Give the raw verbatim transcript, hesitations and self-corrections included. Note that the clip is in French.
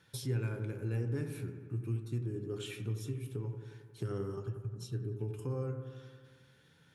Il y a la, la, l'A M F, l'autorité des, des marchés financiers, justement, qui a un référentiel de contrôle.